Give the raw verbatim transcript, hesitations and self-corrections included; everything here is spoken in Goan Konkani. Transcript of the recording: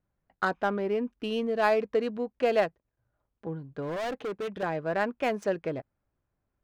आतांमेरेन तीन रायड तरी बूक केल्यात, पूण दर खेपे ड्रायव्हरान कॅन्सल केल्यात.